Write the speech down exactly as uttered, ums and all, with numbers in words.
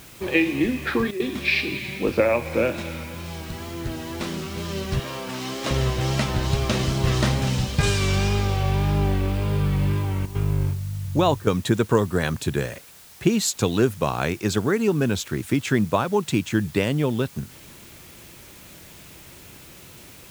a new creation without that. Welcome to the program today. Peace to Live By is a radio ministry featuring Bible teacher Daniel Litton.